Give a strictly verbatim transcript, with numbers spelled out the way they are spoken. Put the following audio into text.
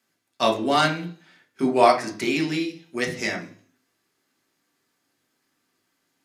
of one who walks daily with him.